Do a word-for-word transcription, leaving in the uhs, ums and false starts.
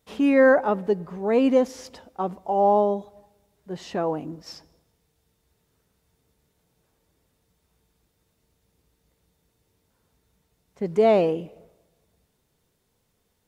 hear of the greatest of all the showings. Today,